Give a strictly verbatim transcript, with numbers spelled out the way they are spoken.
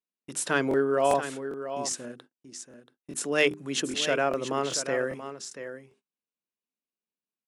It's time we were off, time we were off, he said. He said. It's late. We shall be shut out of the monastery.